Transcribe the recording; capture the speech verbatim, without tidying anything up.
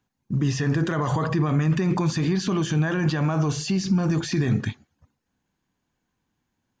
Vicente trabajó activamente en conseguir solucionar el llamado Cisma de Occidente.